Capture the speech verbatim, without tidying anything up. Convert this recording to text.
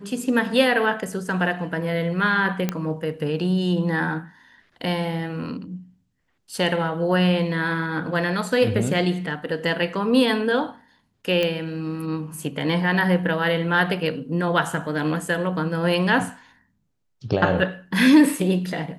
muchísimas hierbas que se usan para acompañar el mate, como peperina, em, yerbabuena. Bueno, no soy Ujú. especialista, pero te recomiendo que em, si tenés ganas de probar el mate, que no vas a poder no hacerlo cuando vengas, Claro. ap- sí, claro.